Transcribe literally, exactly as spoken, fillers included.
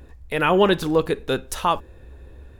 And I wanted to look at the top